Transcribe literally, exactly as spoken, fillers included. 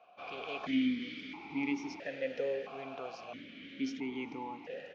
कि एक मेरे सिस्टम में दो विंडोज़ हैं, इसलिए ये दो होते हैं।